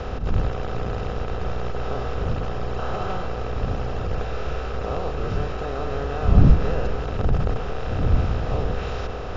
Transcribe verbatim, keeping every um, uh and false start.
Oh, there's anything on there now? That's good. Oh,